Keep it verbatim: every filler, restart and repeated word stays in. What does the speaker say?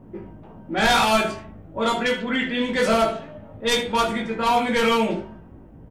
मैं आज और अपनी पूरी टीम के साथ एक बात की चेतावनी दे रहा हूं